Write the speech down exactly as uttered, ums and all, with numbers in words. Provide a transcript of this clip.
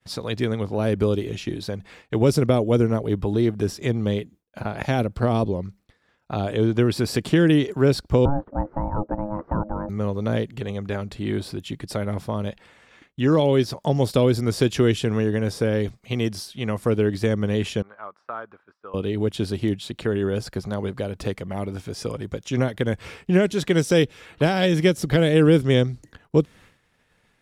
constantly dealing with liability issues. And it wasn't about whether or not we believed this inmate uh, had a problem. Uh, it, there was a security risk posed in the middle of the night, getting him down to you so that you could sign off on it. You're always, almost always in the situation where you're going to say he needs, you know, further examination outside the facility, which is a huge security risk because now we've got to take him out of the facility. But you're not going to, you're not just going to say, nah, he's got some kind of arrhythmia. Well,